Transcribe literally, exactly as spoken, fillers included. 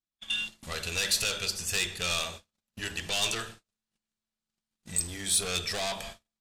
All right, the next step is to take uh, your debonder and use a drop